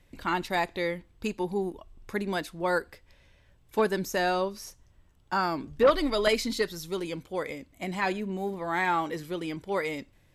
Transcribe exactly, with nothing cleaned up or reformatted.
contractor, people who pretty much work for themselves. Um, building relationships is really important, and how you move around is really important.